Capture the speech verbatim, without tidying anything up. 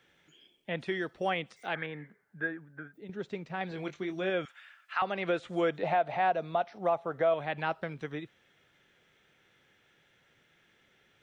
And to your point, I mean, the, the interesting times in which we live, how many of us would have had a much rougher go had not been to be